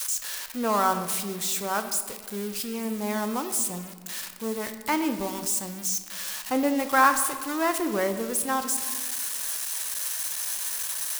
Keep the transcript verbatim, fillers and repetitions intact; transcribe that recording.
nor on the few shrubs that grew here and there amongst them were there any blossoms, and in the grass that grew everywhere there was not a